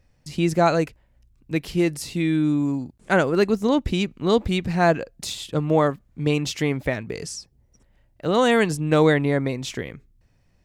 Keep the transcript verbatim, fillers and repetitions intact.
He's got like the kids who I don't know, like with Lil Peep. Lil Peep had a more mainstream fan base. And Lil Aaron's nowhere near mainstream.